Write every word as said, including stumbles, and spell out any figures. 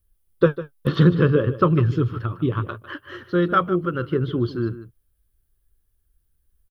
对对对对对，重点是葡萄牙，所以大部分的天数是